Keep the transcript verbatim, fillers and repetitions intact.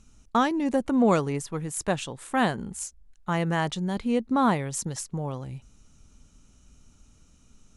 I knew that the Morleys were his special friends. I imagine that he admires Miss Morley.